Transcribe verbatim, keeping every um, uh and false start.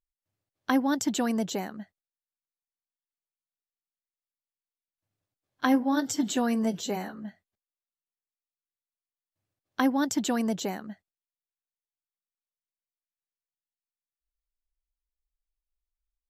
I want to join the gym. I want to join the gym. I want to join the gym.